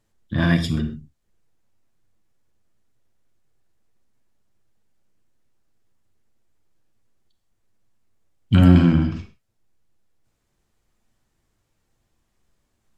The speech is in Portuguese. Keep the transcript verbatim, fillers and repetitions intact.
Ai, que mano. Uhum.